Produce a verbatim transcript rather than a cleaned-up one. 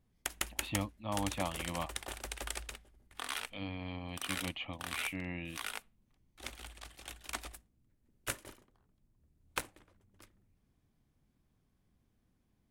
行，那我想一个吧。呃，这个城市，